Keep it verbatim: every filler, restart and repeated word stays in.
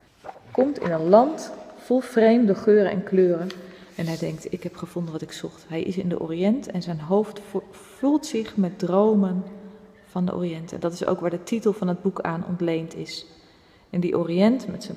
Komt in een land vol vreemde geuren en kleuren. En hij denkt, ik heb gevonden wat ik zocht. Hij is in de Oriënt en zijn hoofd vult zich met dromen van de Oriënt. En dat is ook waar de titel van het boek aan ontleend is. En die Oriënt met zijn